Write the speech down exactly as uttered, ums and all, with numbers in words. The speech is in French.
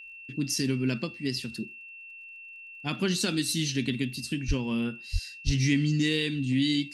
Écoute, c'est le, la pop U S surtout. Après, j'ai ça, mais si, j'ai quelques petits trucs, genre, euh, j'ai du Eminem, du X,